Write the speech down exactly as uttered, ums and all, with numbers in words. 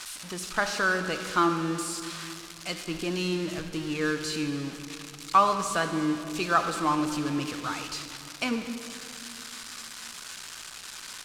this pressure that comes at the beginning of the year to all of a sudden figure out what's wrong with you and make it right. And